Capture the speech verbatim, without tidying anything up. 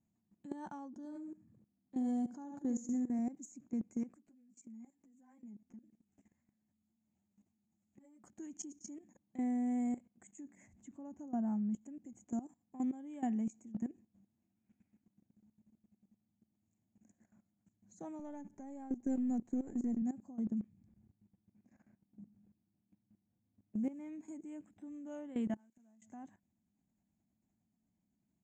Ve aldığım e, kar küresini ve bisikleti kutunun içine dizayn ettim. Ve kutu içi için e, küçük çikolatalar almıştım, Petito. Onları yerleştirdim. Son olarak da yazdığım notu üzerine koydum. Benim hediye kutum böyleydi arkadaşlar.